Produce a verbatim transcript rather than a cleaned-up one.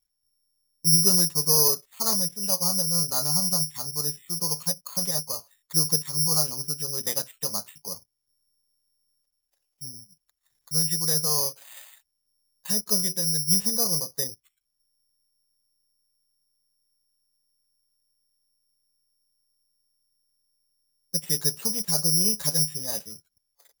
임금을 줘서 사람을 쓴다고 하면은 나는 항상 장부를 쓰도록 할 하게 할 거야. 그리고 그 장부랑 영수증을 내가 직접 맞출 거야. 음. 그런 식으로 해서 할 거기 때문에 네 생각은 어때? 그치. 그 초기 자금이 가장 중요하지.